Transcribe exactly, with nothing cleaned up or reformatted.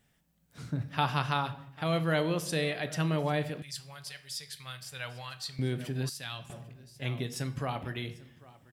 Ha ha ha. However, I will say I tell my wife at least once every six months that I want to move to the south and get some property.